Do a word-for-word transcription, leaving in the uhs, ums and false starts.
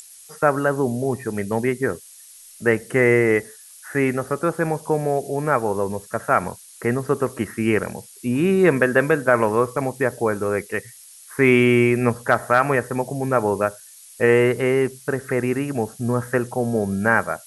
hablado mucho, mi novia y yo, de que si nosotros hacemos como una boda o nos casamos, que nosotros quisiéramos. Y en verdad, en verdad, los dos estamos de acuerdo de que si nos casamos y hacemos como una boda, eh, eh, preferiríamos no hacer como nada.